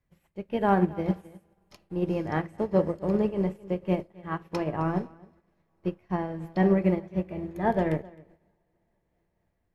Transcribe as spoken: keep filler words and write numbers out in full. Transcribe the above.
stick it on this median axle, but we're only going to stick it halfway on, because then we're going to take another